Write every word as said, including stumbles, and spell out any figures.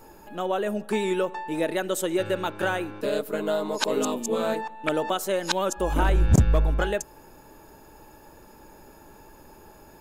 No vales un kilo y guerreando soy el de McCray. Te frenamos con la way. No lo pases de nuevo, esto high. Voy a comprarle